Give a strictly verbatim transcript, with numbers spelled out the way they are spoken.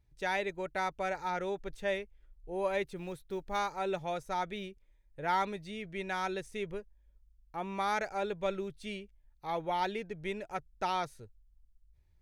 चारि गोटा पर आरोप छै, ओ अछि मुस्तफा अल हौसावी, रामजी बिनालशिभ, अम्मार अल बलूची आ वालिद बिन अत्ताश।